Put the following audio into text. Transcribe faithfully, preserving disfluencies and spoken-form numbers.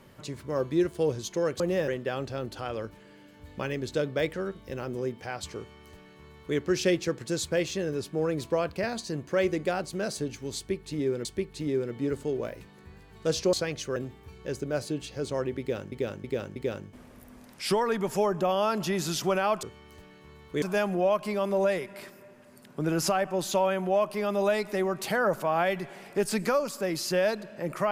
From our beautiful historic inn in downtown Tyler. My name is Doug Baker, and I'm the lead pastor. We appreciate your participation in this morning's broadcast and pray that God's message will speak to you and speak to you in a beautiful way. Let's join the sanctuary as the message has already begun, begun, begun, begun. Shortly before dawn, Jesus went out. We saw them walking on the lake. When the disciples saw him walking on the lake, they were terrified. "It's a ghost," they said, and cried.